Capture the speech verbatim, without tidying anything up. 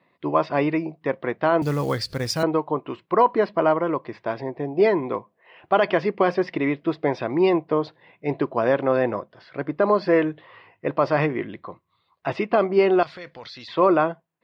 tú vas a ir interpretándolo o expresando con tus propias palabras lo que estás entendiendo, para que así puedas escribir tus pensamientos en tu cuaderno de notas. Repitamos el, el pasaje bíblico. Así también la fe por sí sola